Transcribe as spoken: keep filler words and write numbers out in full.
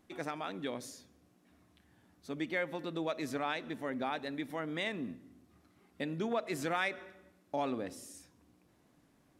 kasama ang Diyos. So be careful to do what is right before God and before men. And do what is right always.